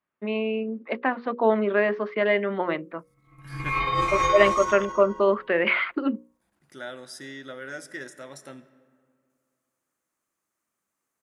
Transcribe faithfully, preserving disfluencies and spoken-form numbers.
Mi, estas son como mis redes sociales en un momento. Para encontrarme con todos ustedes. Claro, sí, la verdad es que está bastante